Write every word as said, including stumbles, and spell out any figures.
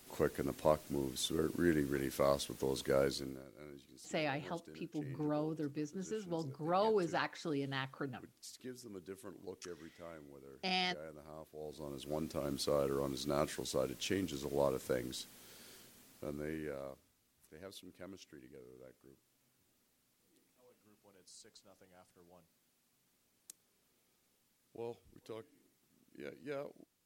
quick and the puck moves. We're really, really fast with those guys. And, and as you can see, say I help people grow their businesses. Well, grow is actually an acronym. It gives them a different look every time, whether and the guy in the half wall's on his one-time side or on his natural side. It changes a lot of things. And they uh, they have some chemistry together, that group. Tell a group when it's six nothing after one. Well, we talk, yeah, yeah.